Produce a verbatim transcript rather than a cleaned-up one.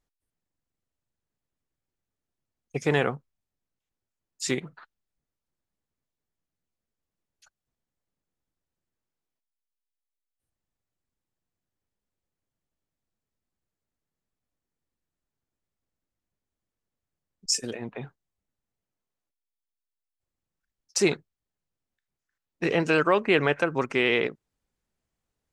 ¿Qué género? Sí. Excelente. Sí, entre el rock y el metal porque